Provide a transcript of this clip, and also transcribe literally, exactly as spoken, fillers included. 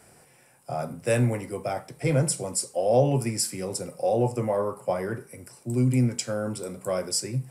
Uh, then when you go back to payments, once all of these fields and all of them are required, including the terms and the privacy,